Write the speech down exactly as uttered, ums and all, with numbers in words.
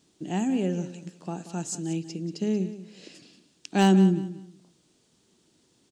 areas I think are quite fascinating too. Um,